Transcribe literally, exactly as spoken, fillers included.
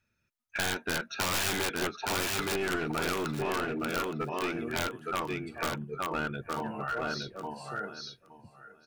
At that time, it was quite clear in my own mind, my own mind, had something from the planet Mars.